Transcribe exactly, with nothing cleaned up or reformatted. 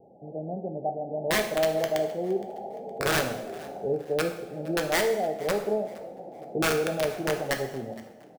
Simplemente me está planteando otra obra para seguir. Pero bueno, esto es un día una obra, otro otro, y le debemos decir a los campesinos.